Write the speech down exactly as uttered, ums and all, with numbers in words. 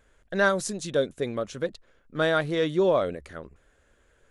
And now, since you don't think much of it, may I hear your own account?